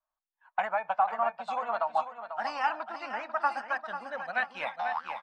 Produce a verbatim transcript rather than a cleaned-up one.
अरे भाई बता दो ना, किसी को नहीं बताऊंगा। अरे यार मैं तुझे नहीं बता सकता, चंदू ने मना किया है।